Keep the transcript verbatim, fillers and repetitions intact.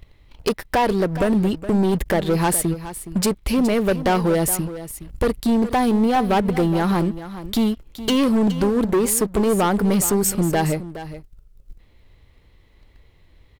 ਇੱਕ ਘਰ ਲੱਭਣ ਦੀ ਉਮੀਦ ਕਰ ਰਿਹਾ ਸੀ ਜਿੱਥੇ ਮੈਂ ਵੱਡਾ ਹੋਇਆ ਸੀ, ਪਰ ਕੀਮਤਾਂ ਇੰਨੀਆਂ ਵੱਧ ਗਈਆਂ ਹਨ ਕਿ ਇਹ ਹੁਣ ਦੂਰ ਦੇ ਸੁਪਨੇ ਵਾਂਗ ਮਹਿਸੂਸ ਹੁੰਦਾ ਹੈ।